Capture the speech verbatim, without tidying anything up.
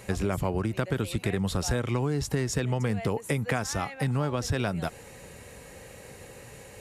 Es la favorita, pero si queremos hacerlo, este es el momento, en casa, en Nueva Zelanda.